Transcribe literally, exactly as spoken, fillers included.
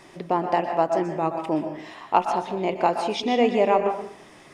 բանտարկված են Բաքվում։ Արցախի ներկայացուցիչները եռաբաց